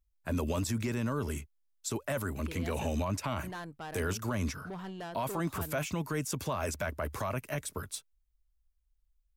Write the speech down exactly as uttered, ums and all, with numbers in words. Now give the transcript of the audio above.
and the ones who get in early so everyone can go home on time. There's Grainger, offering professional-grade supplies backed by product experts